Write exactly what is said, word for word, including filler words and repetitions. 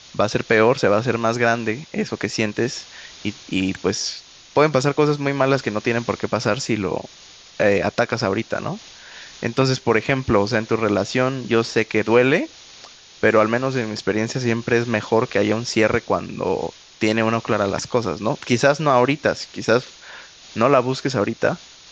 va a ser peor, se va a hacer más grande eso que sientes y, y pues pueden pasar cosas muy malas que no tienen por qué pasar si lo eh, atacas ahorita, ¿no? Entonces, por ejemplo, o sea, en tu relación yo sé que duele, pero al menos en mi experiencia siempre es mejor que haya un cierre cuando tiene uno clara las cosas, ¿no? Quizás no ahorita, quizás no la busques ahorita,